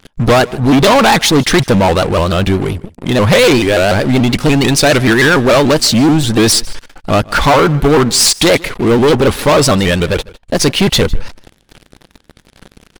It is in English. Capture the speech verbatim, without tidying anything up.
But we don't actually treat them all that well now, do we? You know, hey, uh, you need to clean the inside of your ear. Well, let's use this uh, cardboard stick with a little bit of fuzz on the end of it. That's a Q-tip.